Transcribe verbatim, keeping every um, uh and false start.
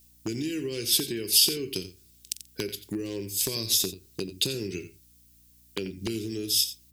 The nearby city of Ceuta had grown faster than Tanger, and business